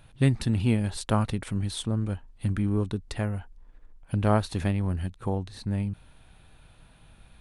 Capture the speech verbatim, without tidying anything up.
Linton here started from his slumber in bewildered terror, and asked if anyone had called his name.